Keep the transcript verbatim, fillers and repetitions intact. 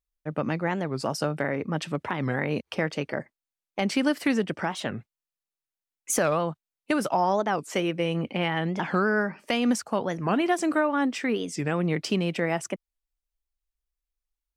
but my grandmother was also very much of a primary caretaker. And she lived through the Depression. So it was all about saving. And her famous quote was, money doesn't grow on trees. You know, when you're a teenager asking,